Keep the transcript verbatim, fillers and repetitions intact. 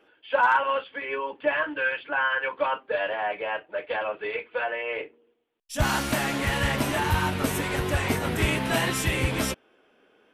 Sáros fiúk, csendős lányokat terelgetnek el az ég felé. Sártengerek járt a szigetein, a tétlenség is